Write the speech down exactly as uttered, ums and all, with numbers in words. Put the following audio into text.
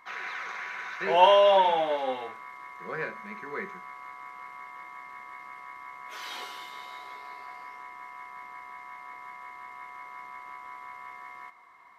Steve. Oh. Go ahead, make your wager.